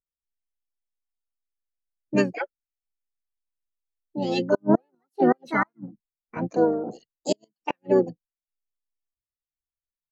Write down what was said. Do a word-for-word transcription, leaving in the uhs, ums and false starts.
بالضبط. يعني الجمهور المصري هو اللي شعّبنا، أنتم إيه اللي بتعملوه ده؟